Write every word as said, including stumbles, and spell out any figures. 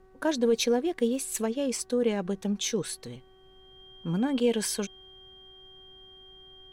У каждого человека есть своя история об этом чувстве. Многие рассуждают